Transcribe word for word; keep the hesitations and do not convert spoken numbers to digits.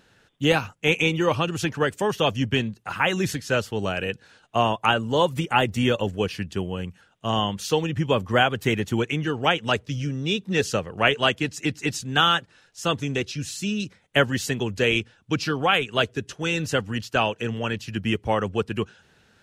Yeah, and, and you're one hundred percent correct. First off, you've been highly successful at it. Uh, I love the idea of what you're doing. Um, so many people have gravitated to it, and you're right, like the uniqueness of it, right? Like it's it's it's not something that you see every single day, but you're right, like the Twins have reached out and wanted you to be a part of what they're doing.